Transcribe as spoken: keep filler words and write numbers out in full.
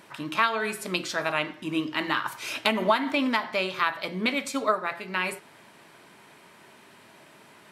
calories to make sure that I'm eating enough. And one thing that they have admitted to or recognized